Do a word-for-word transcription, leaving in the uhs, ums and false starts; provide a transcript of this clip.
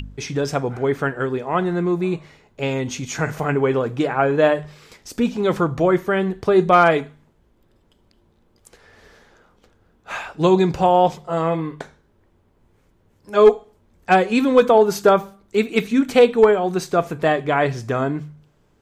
She does have a boyfriend early on in the movie, and she's trying to find a way to like get out of that. Speaking of her boyfriend, played by Logan Paul, um, nope. Uh, even with all the stuff, if if you take away all the stuff that that guy has done,